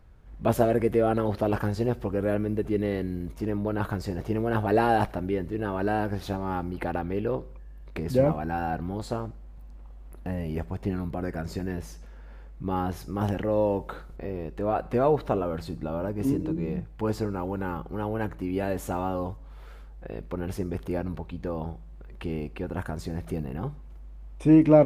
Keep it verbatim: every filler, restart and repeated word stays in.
vas a ver que te van a gustar las canciones porque realmente tienen, tienen buenas canciones, tienen buenas baladas también. Tiene una balada que se llama Mi Caramelo, que es una ¿Ya? balada hermosa. Eh, y después tienen un par de canciones más, más de rock. Eh, te va, te va a gustar la Versuit, la verdad que siento que Mm, puede ser una buena, una buena actividad de sábado, eh, ponerse a investigar un poquito qué, qué otras canciones tiene, ¿no? sí, claro.